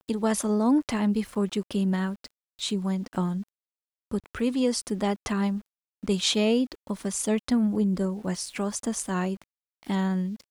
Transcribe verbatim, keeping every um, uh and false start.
"It was a long time before you came out," she went on, "but previous to that time the shade of a certain window was thrust aside, and